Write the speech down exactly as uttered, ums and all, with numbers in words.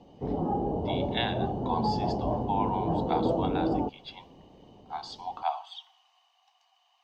The air consists of four rooms as well as the kitchen and smokehouse.